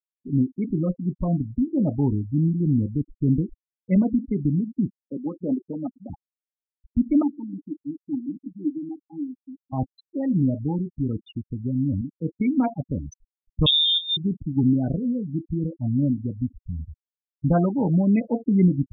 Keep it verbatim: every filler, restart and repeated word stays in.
Iloso gi pound bilion aboro gi milion mia adek kende ema dhi bedo mogik e bwo tend Thomas Bach. Tuke mag Olimpik mitimo higa mar achiel mia aboro piero ochiko gi ang'wen e piny mar Athens, to gi tugo mia ariyo gi piero ang'wen gi abich kende. Ndalogo mon ne ok yienegi